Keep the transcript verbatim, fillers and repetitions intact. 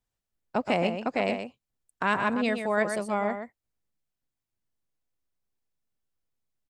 Okay, okay. okay. I, I'm, I'm here, here for it so far. far.